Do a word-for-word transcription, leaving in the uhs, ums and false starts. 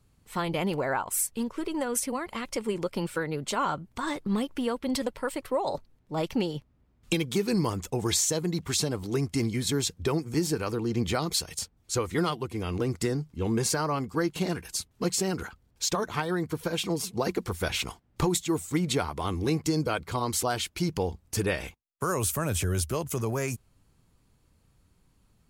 Find anywhere else, including those who aren't actively looking for a new job, but might be open to the perfect role, like me. In a given month, over seventy percent of LinkedIn users don't visit other leading job sites. So if you're not looking on LinkedIn, you'll miss out on great candidates, like Sandra. Start hiring professionals like a professional. Post your free job on linkedin.com slash people today. Burrow's furniture is built for the way...